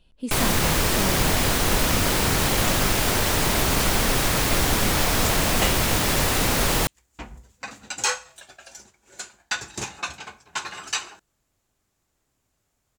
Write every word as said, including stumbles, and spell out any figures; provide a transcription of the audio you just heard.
He sat there.